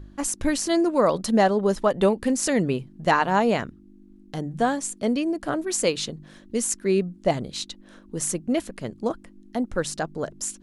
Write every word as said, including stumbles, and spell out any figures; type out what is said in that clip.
Last person in the world to meddle with what don't concern me, that I am." And thus, ending the conversation, Miss Greeb vanished, with significant look and pursed-up lips.